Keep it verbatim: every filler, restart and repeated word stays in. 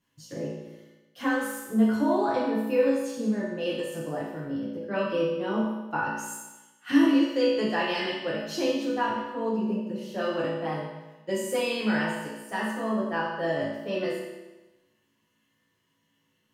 Straight. Cause Nicole and her fearless humor made the simple life for me. The girl gave no fucks. How do you think the dynamic would have changed without Nicole? Do you think the show would have been the same or as successful without the famous